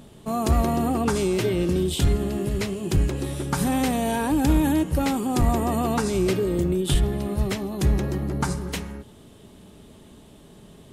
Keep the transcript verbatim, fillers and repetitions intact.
मेरे निशान हैं कहाँ मेरे निशान।